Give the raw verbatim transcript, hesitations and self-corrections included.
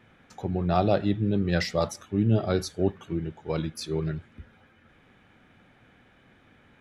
Auf kommunaler Ebene mehr schwarz-grüne als rot-grüne Koalitionen.